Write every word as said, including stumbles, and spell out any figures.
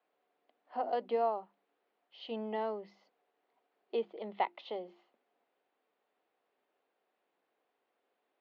Her odor, she knows, is infectious.